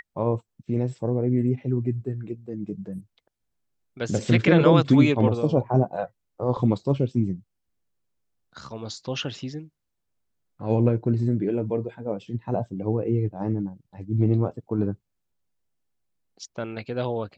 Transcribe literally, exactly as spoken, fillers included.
اه في ناس اتفرجوا عليه بيقولوا ليه حلو جدا جدا جدا. بس بس الفكرة المشكله ان ان هو هو طويل طويل خمستاشر برضه. حلقه. اه خمستاشر سيزون. خمستاشر سيزون؟ اه والله كل سيزون بيقول لك برضه حاجه و20 حلقه، فاللي هو ايه يا جدعان انا هجيب منين وقت كل ده؟ استنى كده، هو